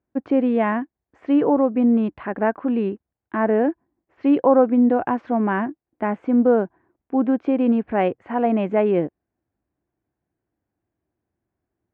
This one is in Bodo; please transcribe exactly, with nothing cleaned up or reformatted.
पुडुचेरीआ श्री अरबिन्दनि थाग्रा खुलि आरो श्री अरबिन्द आश्रमा दासिमबो पुडुचेरीनिफ्राय सालायनाय जायो।